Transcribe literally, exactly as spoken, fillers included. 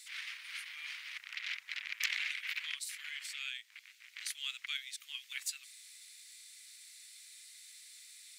pass through, so that's why the boat is quite wet at the moment.